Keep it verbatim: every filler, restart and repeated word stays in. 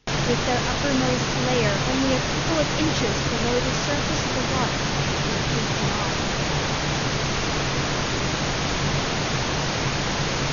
with their uppermost layer only a couple of inches below the surface of the water.